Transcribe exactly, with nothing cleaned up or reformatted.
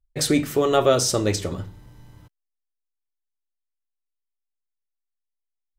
next week for another Sunday Strummer.